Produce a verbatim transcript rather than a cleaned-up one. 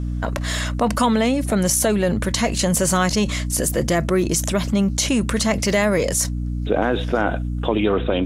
Bob Comley from the Solent Protection Society says the debris is threatening two protected areas. As that polyurethane